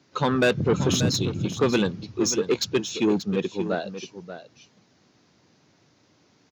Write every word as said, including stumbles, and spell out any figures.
Combat Proficiency equivalent is the Expert Field Medical Badge.